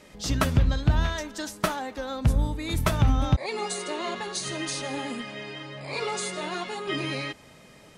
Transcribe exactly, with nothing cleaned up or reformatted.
She living a life just like a movie star. Ain't no stopping sunshine. Ain't no stopping me.